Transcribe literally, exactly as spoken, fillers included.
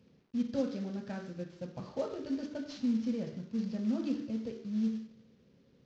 не то, кем он оказывается по ходу, это достаточно интересно. Пусть для многих это и